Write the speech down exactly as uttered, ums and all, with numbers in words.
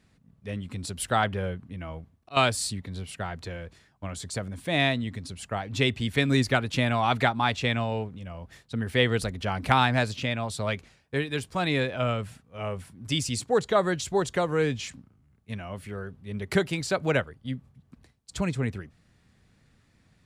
then you can subscribe to, you know, us. You can subscribe to one oh six point seven The Fan. You can subscribe. J P Finley's got a channel. I've got my channel. You know, some of your favorites, like John Keim, has a channel. So, like, there, there's plenty of, of D C sports coverage, sports coverage, you know, if you're into cooking stuff, whatever. You, it's twenty twenty-three.